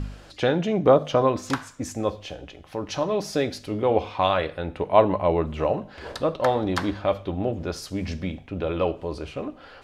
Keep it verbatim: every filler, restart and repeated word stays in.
Changing, but channel six is not changing. For channel six to go high and to arm our drone, not only we have to move the switch B to the low position,